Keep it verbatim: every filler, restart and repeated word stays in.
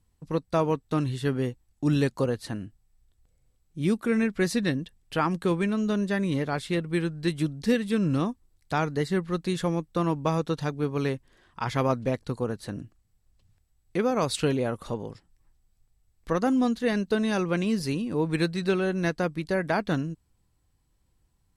প্রত্যাবর্তন হিসেবে উল্লেখ করেছেন। ইউক্রেনের প্রেসিডেন্ট ট্রাম্পকে অভিনন্দন জানিয়ে রাশিয়ার বিরুদ্ধে যুদ্ধের জন্য তার দেশের প্রতি সমর্থন অব্যাহত থাকবে বলে আশাবাদ ব্যক্ত করেছেন। এবার অস্ট্রেলিয়ার খবর। প্রধানমন্ত্রী অ্যান্টনি আলবানিজি ও বিরোধী দলের নেতা পিটার ডাটন